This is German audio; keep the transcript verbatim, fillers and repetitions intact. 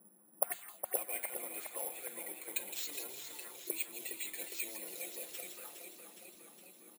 Dabei kann man das Aufwendige potenzieren durch Multiplikation und Ersetzung.